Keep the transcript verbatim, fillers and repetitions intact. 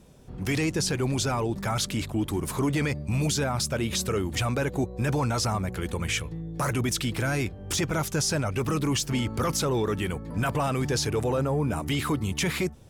Vydejte se do Muzea loutkářských kultur v Chrudimi, Muzea starých strojů v Žamberku nebo na zámek Litomyšl. Pardubický kraj, připravte se na dobrodružství pro celou rodinu. Naplánujte si dovolenou na východní Čechy